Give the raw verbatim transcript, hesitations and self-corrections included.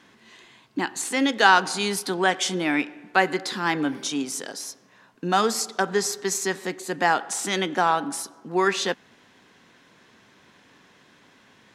Now, synagogues used a lectionary by the time of Jesus. Most of the specifics about synagogues' worship